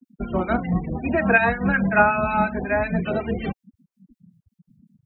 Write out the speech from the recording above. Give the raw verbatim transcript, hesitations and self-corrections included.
persona y te traen una entrada, te traen todo tipo.